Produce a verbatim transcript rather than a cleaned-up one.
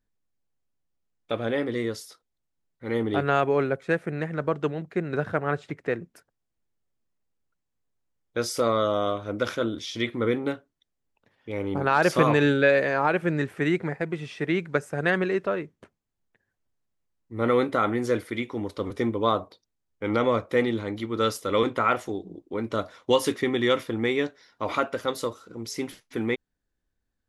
طب هنعمل ايه يا اسطى؟ هنعمل ايه؟ انا بقول لك شايف ان احنا برضو ممكن ندخل معانا شريك تالت. لسه هندخل شريك ما بيننا؟ انا يعني عارف ان صعب. ال... عارف ان الفريق ما يحبش الشريك، بس هنعمل ايه طيب؟ ما انا وانت عاملين زي الفريق ومرتبطين ببعض. انما التاني اللي هنجيبه ده يا اسطى، لو انت عارفه وانت واثق فيه مليار في المية، او حتى خمسة وخمسين في المية،